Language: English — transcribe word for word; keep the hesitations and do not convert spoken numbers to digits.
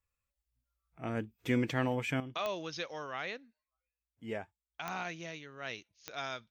uh, Doom Eternal was shown. Oh, was it Orion? Yeah. Ah, yeah, you're right. Uh,